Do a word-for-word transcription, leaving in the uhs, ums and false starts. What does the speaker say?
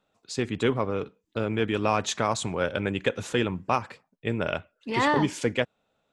say if you do have a uh, maybe a large scar somewhere, and then you get the feeling back in there, yeah. you probably forget